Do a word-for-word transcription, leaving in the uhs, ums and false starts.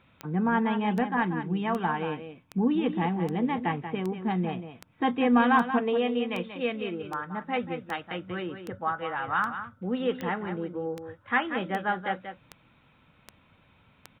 မြန်မာနိုင်ငံဘက်ကနေဝင်ရောက်လာတဲ့မူးယစ်ခိုင်းဝင်လက်နက်ကိုင်ဆယ်ဦးခန့်နဲ့စက်တင်ဘာလခုနှစ်ရက်နေ့နဲ့ရှစ်ရက်နေ့တွေမှာနှစ်ဖက်ရင်ဆိုင်တိုက်ပွဲတွေဖြစ်ပွားခဲ့တာပါမူးယစ်ခိုင်းဝင်တွေကိုထိုင်းနယ်ခြားစောင့်တပ်